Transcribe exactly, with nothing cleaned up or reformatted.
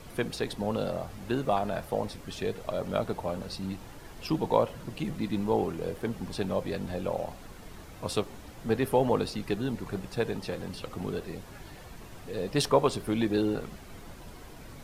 fem seks måneder vedvarende er foran sit budget og er mørkegrøn og sige, super godt, nu giver vi din mål femten procent op i anden halvår. Og så med det formål at sige, kan vide, om du kan tage den challenge og komme ud af det. Det skubber selvfølgelig ved,